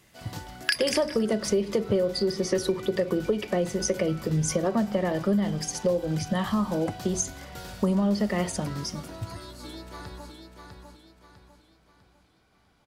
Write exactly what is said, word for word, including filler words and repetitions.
teisalt võidakse F D P otsusesse suhtuda kui põikpäisese käitumisse ja tagantjärele kõnelustest loobumist näha hoopis võimaluse käest andmisena.